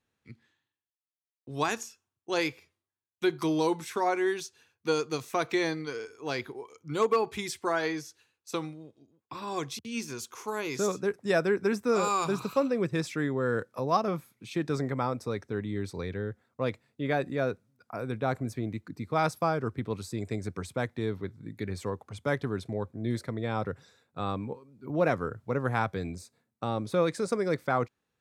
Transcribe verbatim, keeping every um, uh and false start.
What? Like, the Globetrotters, the, the fucking, like, Nobel Peace Prize, some... Oh, Jesus Christ. So, there, yeah, there, there's the oh. there's the fun thing with history where a lot of shit doesn't come out until, like, thirty years later. Or, like, you got, you got either documents being de- declassified or people just seeing things in perspective with good historical perspective, or just more news coming out, or um, whatever, whatever happens. Um, so, like, so something like Fauci